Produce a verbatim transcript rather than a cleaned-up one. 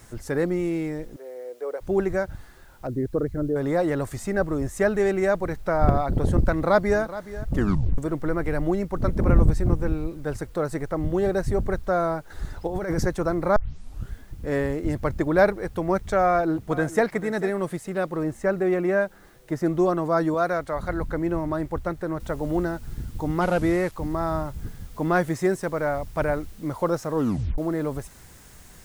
al Ceremi de, de Obras Públicas, al director regional de Vialidad y a la oficina provincial de Vialidad por esta actuación tan rápida, rápida que era un problema que era muy importante para los vecinos del, del sector, así que estamos muy agradecidos por esta obra que se ha hecho tan rápido. Eh, y en particular esto muestra el potencial que tiene tener una oficina provincial de Vialidad que sin duda nos va a ayudar a trabajar los caminos más importantes de nuestra comuna con más rapidez, con más, con más eficiencia para, para el mejor desarrollo común y de los vecinos.